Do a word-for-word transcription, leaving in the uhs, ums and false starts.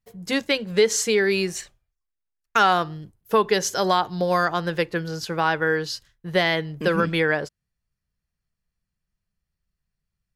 do think this series um, focused a lot more on the victims and survivors than the mm-hmm. Ramirez.